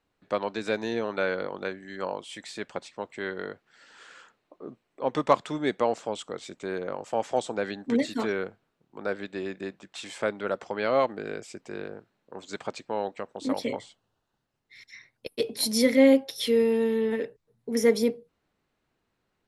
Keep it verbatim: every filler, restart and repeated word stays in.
Pendant des années, on a, on a eu un succès pratiquement que un peu partout, mais pas en France, quoi. C'était, enfin, en France, on avait une petite, D'accord. euh, on avait des, des- des petits fans de la première heure, mais c'était, on faisait pratiquement aucun concert en Ok. France. Et tu dirais que vous aviez